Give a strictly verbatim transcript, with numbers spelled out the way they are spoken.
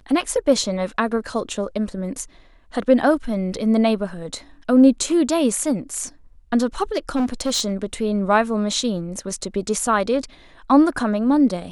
An exhibition of agricultural implements had been opened in the neighbourhood only two days since, and a public competition between rival machines was to be decided on the coming Monday.